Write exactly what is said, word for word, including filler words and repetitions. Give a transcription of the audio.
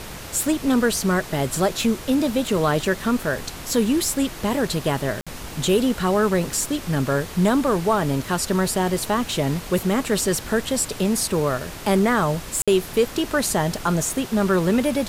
Sleep Number smart beds let you individualize your comfort, so you sleep better together. J D Power ranks Sleep Number number one in customer satisfaction with mattresses purchased in-store. And now, save fifty percent on the Sleep Number limited